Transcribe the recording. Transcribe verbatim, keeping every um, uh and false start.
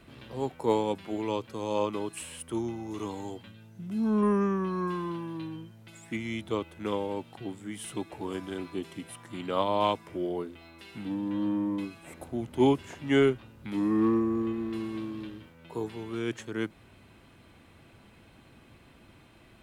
Oka bulata noc stúrom, výdatná ako vysokoenergetický nápoj. Skutočne? Kovové črepy.